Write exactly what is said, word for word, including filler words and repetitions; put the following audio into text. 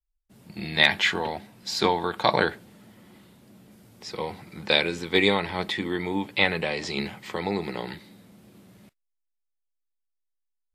natural silver color. So that is the video on how to remove anodizing from aluminum.